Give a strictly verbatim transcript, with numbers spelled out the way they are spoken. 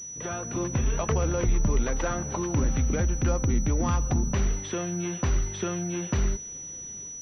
Jago, ọpọlọ Igbo like Zanku, when the gbedu drop, baby, one cool. Sonye, sonye.